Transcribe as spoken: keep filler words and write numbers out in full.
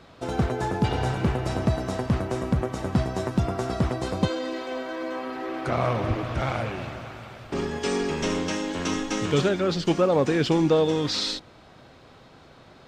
Doncs bé, que has escoltat ara mateix un dels